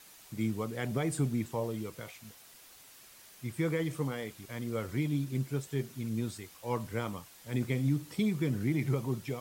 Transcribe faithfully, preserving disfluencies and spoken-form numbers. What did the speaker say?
The one advice would be follow your passion. If you're graduating from I I T and you are really interested in music or drama, and you can, you think you can really do a good job,